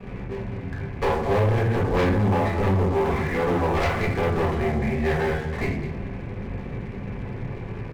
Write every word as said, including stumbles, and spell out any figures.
quatre següents mostren l'evolució demogràfica dels indígenes Txí.